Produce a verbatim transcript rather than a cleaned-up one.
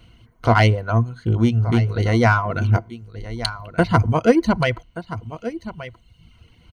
ไกลเนาะก็คือวิ่งวิ่งระยะยาวนะครับวิ่งระยะยาวถ้าถามว่าเอ้ยทำไมถ้าถามว่าเอ้ยทำไม